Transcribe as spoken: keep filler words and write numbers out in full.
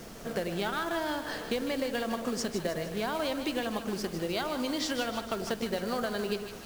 ಯಾರ M L ಎಗಳ ಮಕ್ಕಳು ಸತ್ತಿದ್ದಾರೆ, ಯಾವ ಎಂ ಪಿಗಳ ಮಕ್ಕಳು ಸತ್ತಿದ್ದಾರೆ, ಯಾವ ಮಿನಿಸ್ಟರ್ಗಳ ಮಕ್ಕಳು ಸತ್ತಿದ್ದಾರೆ ನೋಡ ನನಗೆ.